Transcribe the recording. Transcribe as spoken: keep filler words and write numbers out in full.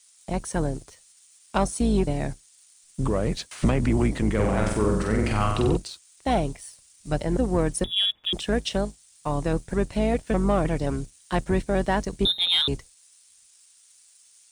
Excellent. I'll see you there. Great. Maybe we can go out for a drink afterwards? Thanks, but in the words of Churchill, although prepared for martyrdom, I prefer that it be made.